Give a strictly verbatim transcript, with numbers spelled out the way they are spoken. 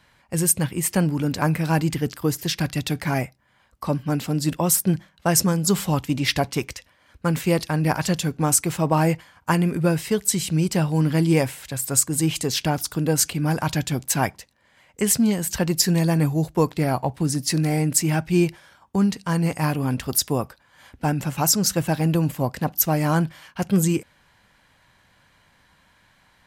Es ist nach Istanbul und Ankara die drittgrößte Stadt der Türkei. Kommt man von Südosten, weiß man sofort, wie die Stadt tickt. Man fährt an der Atatürk-Maske vorbei, einem über vierzig Meter hohen Relief, das das Gesicht des Staatsgründers Kemal Atatürk zeigt. Izmir ist traditionell eine Hochburg der oppositionellen C H P und eine Erdogan-Trutzburg. Beim Verfassungsreferendum vor knapp zwei Jahren hatten sie